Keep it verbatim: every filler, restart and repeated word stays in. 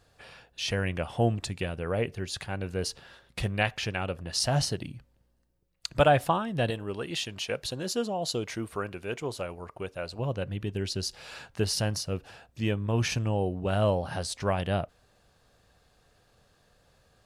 sharing a home together, right? There's kind of this connection out of necessity. But I find that in relationships, and this is also true for individuals I work with as well, that maybe there's this, this sense of the emotional well has dried up.